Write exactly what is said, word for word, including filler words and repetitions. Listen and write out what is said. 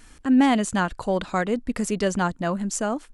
A man is not cold-hearted because he does not know himself.